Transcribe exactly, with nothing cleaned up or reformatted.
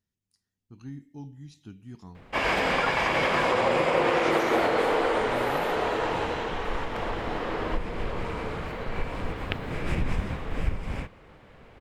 Rue Auguste Durand.